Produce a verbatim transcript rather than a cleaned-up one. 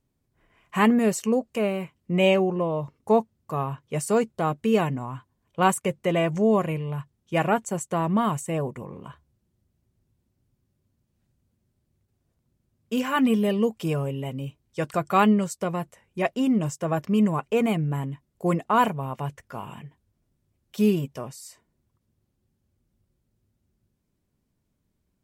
Hän myös lukee, neuloo, kokkaa ja soittaa pianoa, laskettelee vuorilla ja ratsastaa maaseudulla. Ihanille lukijoilleni, jotka kannustavat ja innostavat minua enemmän kuin arvaavatkaan. Kiitos.